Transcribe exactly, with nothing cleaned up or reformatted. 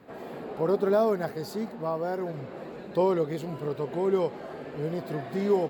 Por otro lado, en AGESIC va a haber un, todo lo que es un protocolo y un instructivo